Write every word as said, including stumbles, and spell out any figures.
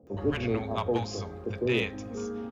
original are bosom, the deities,